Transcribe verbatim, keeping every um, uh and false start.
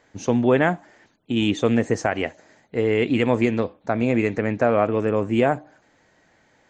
son buenas y son necesarias. Eh, iremos viendo también, evidentemente, a lo largo de los días